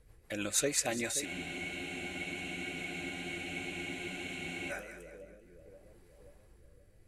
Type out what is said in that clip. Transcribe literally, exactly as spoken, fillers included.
En los seis años siguientes,